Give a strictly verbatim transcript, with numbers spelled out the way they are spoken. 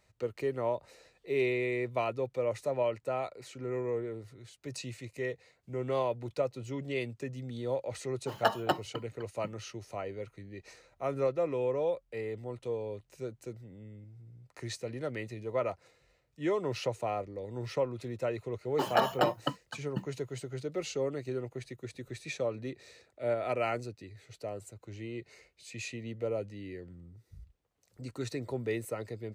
perché no, e vado però stavolta sulle loro specifiche, non ho buttato giù niente di mio, ho solo cercato delle persone che lo fanno su Fiverr, quindi andrò da loro e molto t- t- cristallinamente dico: guarda, io non so farlo, non so l'utilità di quello che vuoi fare, però ci sono queste queste queste persone, chiedono questi questi questi soldi, eh, arrangiati, in sostanza, così ci si libera di, di questa incombenza anche